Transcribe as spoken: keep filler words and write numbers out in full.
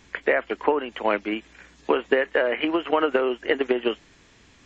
after quoting Toynbee was that uh, he was one of those individuals